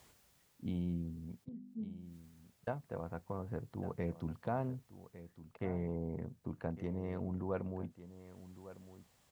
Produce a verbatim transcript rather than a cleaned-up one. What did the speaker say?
y, y ya te vas a conocer tu, eh, Tulcán, que Tulcán tiene un lugar muy